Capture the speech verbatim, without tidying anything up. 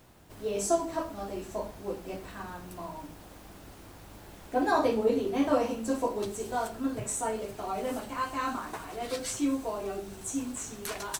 耶穌給我哋復活嘅盼望。咁我哋每年咧都會慶祝復活節啦。咁歷世歷代咧咪加加埋埋咧都超過有二千次㗎啦。